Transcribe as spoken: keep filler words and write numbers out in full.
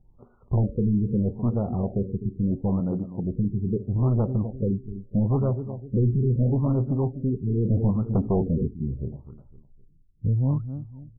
Państwo będzie to może, ale to jest takie nieukłamane najbliższe dziesięciu, żeby uważać ten tutaj, uważać, bo jest dużo możliwości, ale jednak można się połączyć.